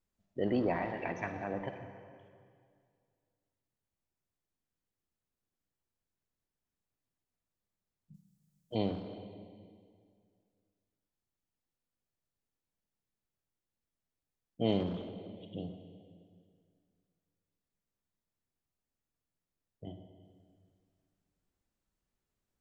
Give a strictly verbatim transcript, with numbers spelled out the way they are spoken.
để lý giải là tại sao người ta lại thích. Ừm. Ừm, ừm. Ừm.